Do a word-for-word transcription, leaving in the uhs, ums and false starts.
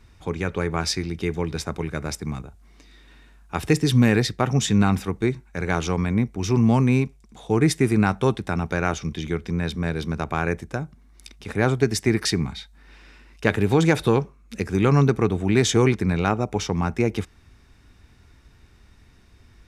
χωριά του Άι Βασίλη και οι βόλτες στα πολυκαταστήματα. Αυτές τις μέρες υπάρχουν συνάνθρωποι, εργαζόμενοι, που ζουν μόνοι χωρίς τη δυνατότητα να περάσουν τις γιορτινές μέρες με τα απαραίτητα και χρειάζονται τη στήριξή μας. Και ακριβώς γι' αυτό εκδηλώνονται πρωτοβουλίες σε όλη την Ελλάδα από σωματεία και